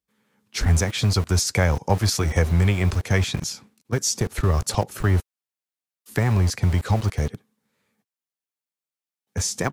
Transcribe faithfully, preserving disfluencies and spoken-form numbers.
Transactions of this scale obviously have many implications. Let's step through our top three. Families can be complicated. Establish